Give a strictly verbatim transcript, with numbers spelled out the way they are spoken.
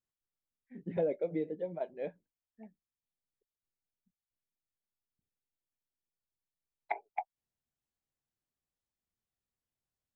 Giờ là có bia tới chấm mạch nữa.